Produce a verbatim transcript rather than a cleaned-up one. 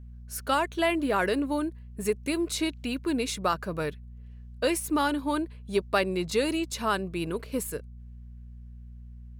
سکاٹ لینڈ یارڈن ووٚن زِ تِم چھِ ٹیپہِ نِش باخبر، أسۍ مانہون یہِ پننہِ جٲری چھان بیٖنُک حصہٕ۔